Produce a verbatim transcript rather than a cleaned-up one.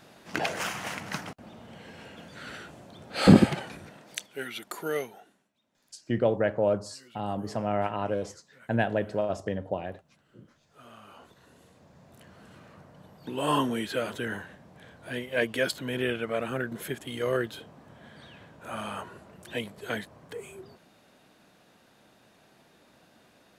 There's a crow. A few gold records um, with some of our artists, and that led to us being acquired. Uh, long ways out there. I, I guesstimated at about one hundred fifty yards. Um, I, I